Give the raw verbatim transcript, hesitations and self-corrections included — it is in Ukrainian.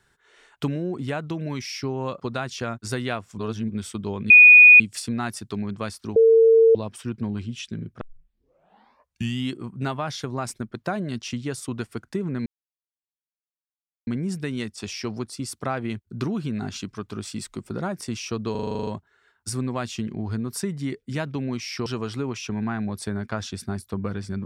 Тому я думаю, що подача заяв до Рожнівного суду і в сімнадцятому, і двадцять другому була абсолютно логічним і правильним. І на ваше власне питання, чи є суд ефективним, мені здається, що в цій справі другій нашій проти Російської Федерації щодо звинувачень у геноциді, я думаю, що дуже важливо, що ми маємо цей наказ шістнадцятого березня